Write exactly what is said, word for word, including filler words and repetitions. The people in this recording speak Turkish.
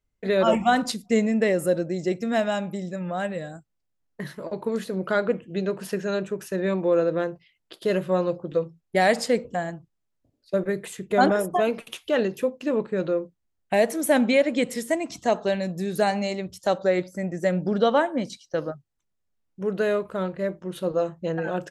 Biliyorum. Hayvan Çiftliği'nin de yazarı diyecektim. Hemen bildim var ya. Okumuştum. Kanka bin dokuz yüz seksenleri çok seviyorum bu arada. Ben iki kere falan okudum. Gerçekten. Sonra böyle küçükken Kanka ben, sen, ben küçükken de çok kitap okuyordum. hayatım sen bir yere getirsene kitaplarını düzenleyelim kitapları hepsini dizelim. Burada var mı hiç kitabı? Burada yok kanka, hep Bursa'da. Yani artık